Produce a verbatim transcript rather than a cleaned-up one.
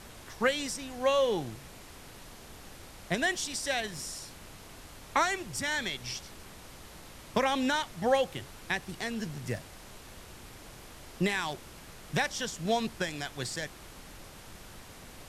Crazy road. And then she says, I'm damaged, but I'm not broken at the end of the day. Now, that's just one thing that was said.